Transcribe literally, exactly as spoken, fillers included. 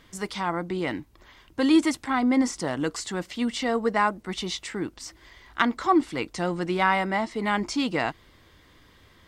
the Caribbean. Belize's Prime Minister looks to a future without British troops, and conflict over the I M F in Antigua